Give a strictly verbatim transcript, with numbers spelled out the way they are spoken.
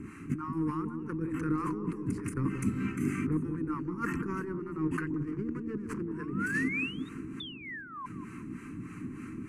ನಾವು ಆನಂದಭರಿತರಾಗುವುದು ಸಹ ಪ್ರಭುವಿನ ಮಹತ್ ಕಾರ್ಯವನ್ನು ನಾವು ಕಂಡಿದ್ದೇವೆ ಈ ಮುಂಜಾನೆ ಸಮಯದಲ್ಲಿ.